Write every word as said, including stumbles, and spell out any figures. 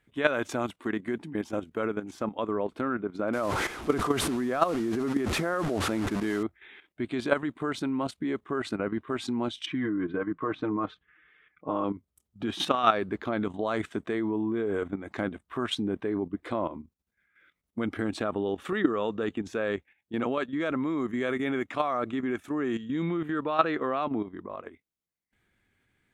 Yeah, that sounds pretty good to me. It sounds better than some other alternatives I know. But of course, the reality is it would be a terrible thing to do, because every person must be a person. Every person must choose. Every person must um, decide the kind of life that they will live and the kind of person that they will become. When parents have a little three-year-old, they can say, you know what, you got to move. You got to get into the car. I'll give you the three. You move your body or I'll move your body.